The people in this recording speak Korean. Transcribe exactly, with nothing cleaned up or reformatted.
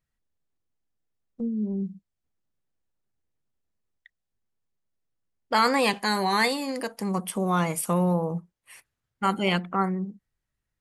음. 나는 약간 와인 같은 거 좋아해서, 나도 약간